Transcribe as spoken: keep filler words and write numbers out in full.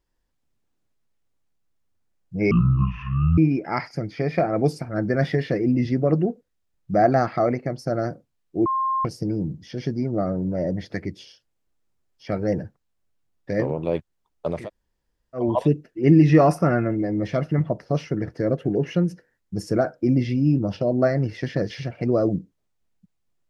دي احسن شاشه. انا بص، احنا عندنا شاشه ال جي برضو بقى لها حوالي كام سنه، قول سنين. الشاشه دي ما ما ما اشتكتش، شغاله، طب فاهم. والله انا فعلا او ست ال جي اصلا انا م- مش عارف ليه ما حطيتهاش في الاختيارات والاوبشنز. بس لا، ال جي ما شاء الله، يعني الشاشه الشاشه حلوه قوي.